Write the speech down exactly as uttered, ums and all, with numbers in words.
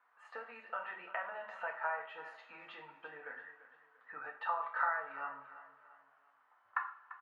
Studied under the eminent psychiatrist Eugen Bleuler, who had taught Carl Jung.